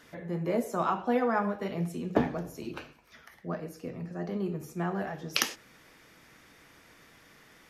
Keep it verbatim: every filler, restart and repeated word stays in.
than this. So I'll play around with it and see. In fact, let's see what it's giving, because I didn't even smell it. I just